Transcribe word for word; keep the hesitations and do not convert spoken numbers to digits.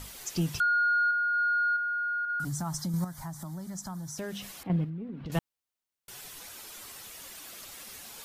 Steve T. Austin, York has the latest on the search and the new development.